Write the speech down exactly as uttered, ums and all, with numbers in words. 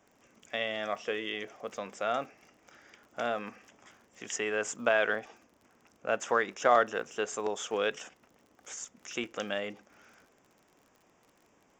and I'll show you what's on the side. Um, you see this battery, that's where you charge it. It's just a little switch, it's cheaply made.